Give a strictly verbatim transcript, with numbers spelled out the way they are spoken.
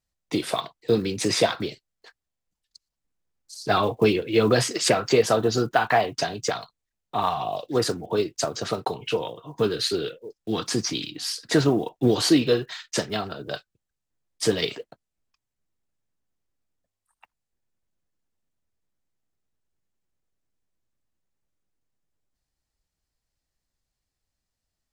地方，就是名字下面，然后会有有个小介绍，就是大概讲一讲啊、呃、为什么会找这份工作，或者是我自己就是我我是一个怎样的人之类的。